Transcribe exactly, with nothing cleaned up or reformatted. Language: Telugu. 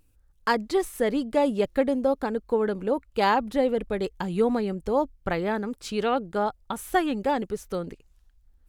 అడ్రస్ సరిగ్గా ఎక్కడుందో కనుక్కోవడంలో క్యాబ్ డ్రైవర్ పడే అయోమయంతో ప్రయాణం చిరాగ్గా, అసహ్యంగా అనిపిస్తోంది.